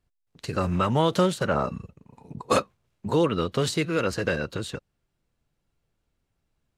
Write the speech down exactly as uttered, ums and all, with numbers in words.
てか、魔物を倒したら、ゴゴールド落としていくような世代だったんですよ。